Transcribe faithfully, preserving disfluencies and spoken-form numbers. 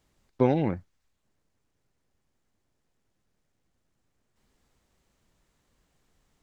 Bom, ué.